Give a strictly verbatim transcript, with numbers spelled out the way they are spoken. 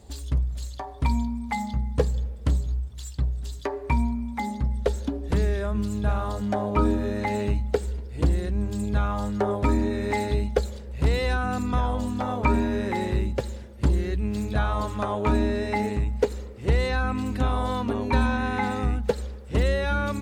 Hey, I'm down the way, heading down the way. Hey, I'm on my way, heading down my way. Hey, I'm coming down. Hey, I'm